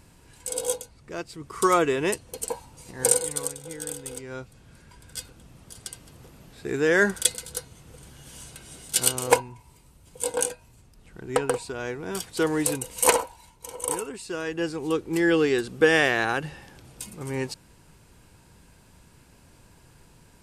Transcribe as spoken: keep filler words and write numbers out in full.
It's got some crud in it. Here, you know, in here in the, uh, see there? Um, try the other side. Well, for some reason, the other side doesn't look nearly as bad. I mean, it's